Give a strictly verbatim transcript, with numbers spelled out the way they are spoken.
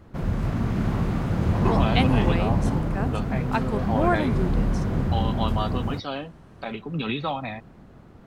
Well, anyway, Tinka, I could more than do this. Hồi, hồi mà tôi mới chơi ấy, tại vì cũng nhiều lý do nè.